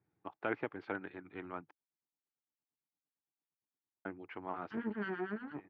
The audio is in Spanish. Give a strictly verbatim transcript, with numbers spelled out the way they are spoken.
nostalgia pensar en en en lo anterior mucho más, Ujú. eh